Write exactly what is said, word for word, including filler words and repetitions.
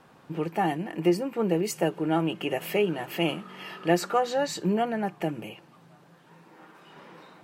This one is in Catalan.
Per tant, des d'un punt de vista econòmic i de feina a fer, les coses no han anat tan bé.